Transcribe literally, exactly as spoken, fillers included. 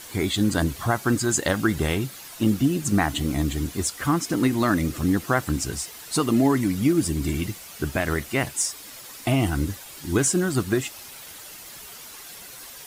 locations and preferences every day? Indeed's matching engine is constantly learning from your preferences, so the more you use Indeed, the better it gets. And listeners of this